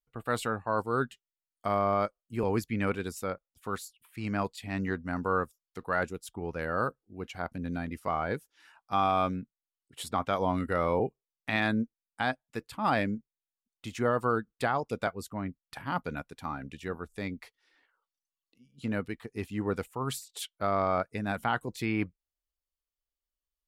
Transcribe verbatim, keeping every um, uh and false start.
professor at Harvard. Uh, you'll always be noted as the first female tenured member of the graduate school there, which happened in ninety-five, um, which is not that long ago. And at the time, did you ever doubt that that was going to happen at the time? Did you ever think, you know, because if you were the first uh, in that faculty,